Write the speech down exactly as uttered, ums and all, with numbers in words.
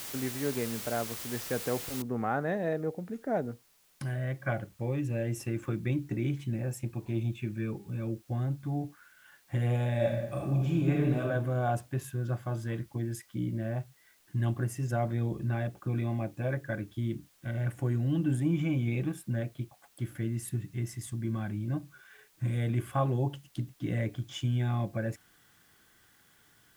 de videogame pra você descer até o fundo do mar, né? É meio complicado. É, cara, pois é, isso aí foi bem triste, né? Assim, porque a gente vê o, é, o quanto é, o dinheiro, né, leva as pessoas a fazer coisas que, né, não precisavam. Eu, na época eu li uma matéria, cara, que é, foi um dos engenheiros, né, que, que fez esse, esse submarino. É, ele falou que, que, que, é, que tinha, parece